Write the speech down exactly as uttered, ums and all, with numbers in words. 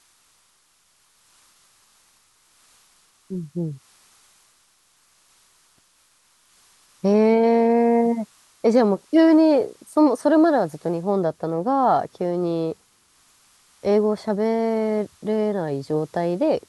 うんうん。へえ。え、じゃあもう急に、その、それまではずっと日本だったのが、急に英語を喋れない状態で